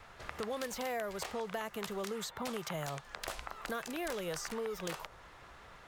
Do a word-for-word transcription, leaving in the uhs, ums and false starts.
The woman's hair was pulled back into a loose ponytail, not nearly as smoothly